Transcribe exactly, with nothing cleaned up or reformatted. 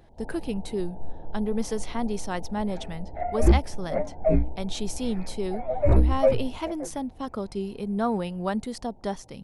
The cooking, too, under Missus Handyside's management, was excellent, and she seemed, too, to have a heaven-sent faculty in knowing when to stop dusting.